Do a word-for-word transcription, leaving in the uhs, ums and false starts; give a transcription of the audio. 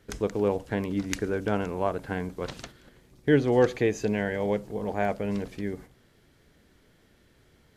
This look a little kind of easy because I've done it a lot of times, but here's the worst case scenario. What what will happen if you